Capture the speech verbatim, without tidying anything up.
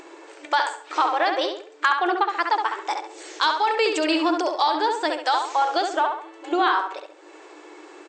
बस खबर भी आपण को हाथ पाते आपण भी जोड़ी हंतु अर्गस सहित अर्गस रो नुआ अपडेट।